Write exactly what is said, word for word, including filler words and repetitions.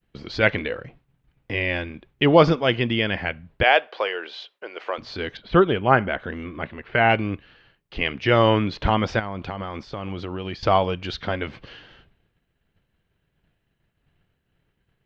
was the secondary. And it wasn't like Indiana had bad players in the front six. Certainly at linebacker, I mean, Michael McFadden, Cam Jones, Thomas Allen. Tom Allen's son was a really solid, just kind of